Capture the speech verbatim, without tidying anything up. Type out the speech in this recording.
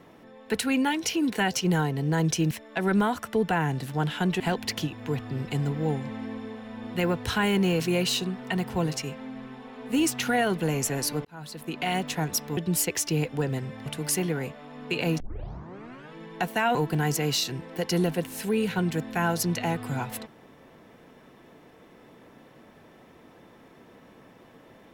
Between nineteen thirty-nine and nineteen fifty, a remarkable band of one hundred helped keep Britain in the war. They were pioneer aviation and equality. These trailblazers were part of the Air Transport one hundred sixty-eight Women Auxiliary, the A a thousand organisation that delivered three hundred thousand aircraft